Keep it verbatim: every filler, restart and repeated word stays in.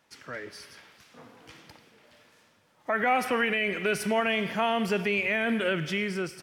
Christ. Our gospel reading this morning comes at the end of Jesus'